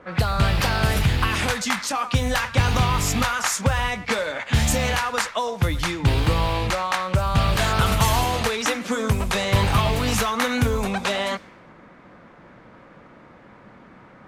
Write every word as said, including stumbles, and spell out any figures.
Gone, gone. I heard you talking like I lost my swagger. Said I was over you. Wrong, wrong, wrong, wrong. I'm always improving, always on the move.